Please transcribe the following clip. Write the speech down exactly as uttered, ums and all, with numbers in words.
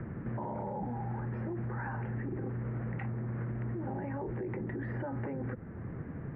Oh, I'm so proud of you. Well, I hope they can do something for